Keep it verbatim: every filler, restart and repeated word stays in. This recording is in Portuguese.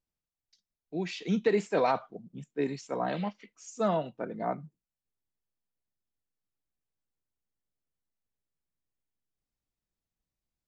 Puxa, Interestelar, pô. Interestelar é uma ficção, tá ligado?